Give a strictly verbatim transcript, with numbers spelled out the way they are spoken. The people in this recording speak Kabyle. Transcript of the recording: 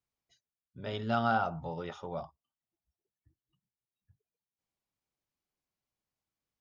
Ma yella aɛebbuḍ yexwa.